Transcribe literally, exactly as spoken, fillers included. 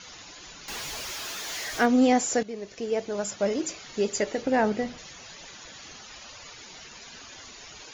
А мне особенно приятно вас хвалить, ведь это правда.